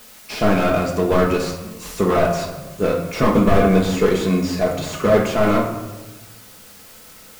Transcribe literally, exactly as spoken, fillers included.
China as the largest threat. The Trump and Biden administrations have described China